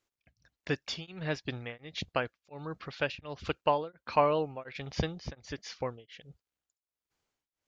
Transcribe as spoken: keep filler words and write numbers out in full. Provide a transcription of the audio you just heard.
The team has been managed by former professional footballer Karl Marginson since its formation.